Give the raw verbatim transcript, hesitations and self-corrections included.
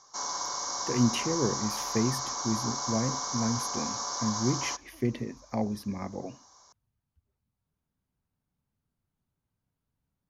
The interior is faced with white limestone and richly fitted out with marble.